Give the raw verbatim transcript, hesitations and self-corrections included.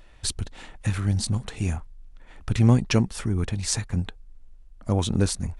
But Everin's not here. But he might jump through at any second. I wasn't listening.